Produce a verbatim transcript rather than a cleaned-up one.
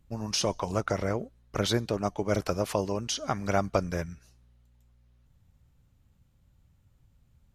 Un sòcol de carreu presenta una coberta de faldons amb gran pendent.